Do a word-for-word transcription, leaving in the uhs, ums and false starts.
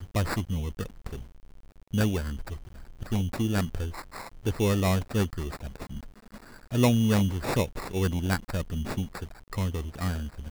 by signal abruptly. Nowhere in particular, between two lampposts before a large drapery establishment. A long range of shops already lapped up in sheets of corrugated iron for the